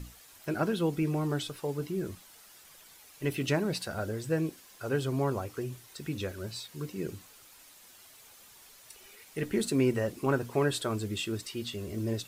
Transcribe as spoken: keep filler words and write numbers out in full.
then others will be more merciful with you. And if you're generous to others, then others are more likely to be generous with you. It appears to me that one of the cornerstones of Yeshua's teaching in ministry